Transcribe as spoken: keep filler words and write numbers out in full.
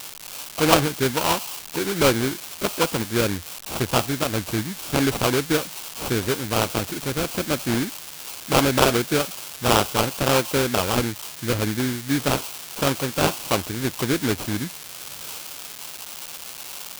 Công an huyện Quế Võ sẽ giúp lời cấp có thẩm quyền xử phạt vi phạm hành chính hai mươi sáu đối tượng sử dụng và tàng trữ trái phép chất ma túy, ba mươi ba đối tượng và quán karaoke Bảo An về hành vi vi phạm trong công tác phòng chống dịch Covid mười chín.